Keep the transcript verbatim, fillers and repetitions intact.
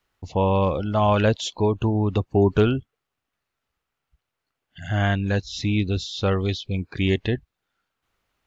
For now, let's go to the portal and let's see the service being created.